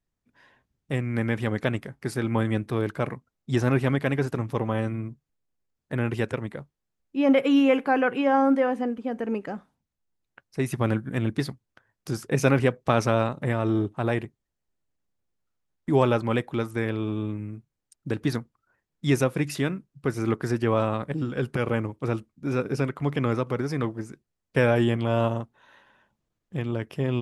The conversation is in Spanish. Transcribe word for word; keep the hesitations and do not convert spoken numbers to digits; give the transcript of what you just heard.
en energía mecánica, que es el movimiento del carro. Y esa energía mecánica se transforma en, en energía térmica. ¿Y, en- y el calor? ¿Y a dónde va esa energía térmica? Se disipa en el, en el piso. Entonces, esa energía pasa eh, al, al aire y- o a las moléculas del, del piso. Y esa fricción, pues es lo que se lleva el, el terreno. O sea, el- esa, esa como que no desaparece, sino pues queda ahí en la, en la que,